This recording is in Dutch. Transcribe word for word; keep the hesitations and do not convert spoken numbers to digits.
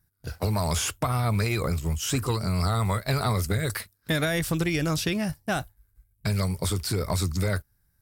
Ja. Allemaal een spa mee en zo'n sikkel en een hamer en aan het werk. En rijden van drie en dan zingen, ja. En dan als het, als het werk